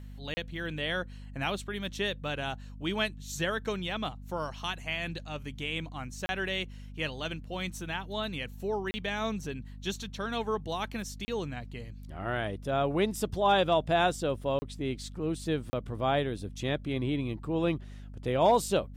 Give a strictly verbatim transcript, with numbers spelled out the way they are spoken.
layup here and there, and that was pretty much it. But uh, we went Zarek Onyema for our hot hand of the game on Saturday. He had eleven points in that one. He had four rebounds and just a turnover, a block, and a steal in that game. All right. Uh, Wind Supply of El Paso, folks, the exclusive uh, providers of Champion Heating and Cooling, but they also